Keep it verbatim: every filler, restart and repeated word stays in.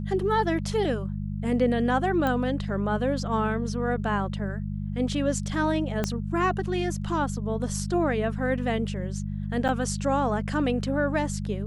And Mother, too. And in another moment her mother's arms were about her, and she was telling as rapidly as possible the story of her adventures, and of Estralla coming to her rescue.